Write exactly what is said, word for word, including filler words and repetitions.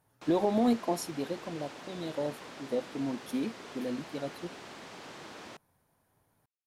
Le roman est considéré comme la première œuvre ouverte au moquet de la littérature.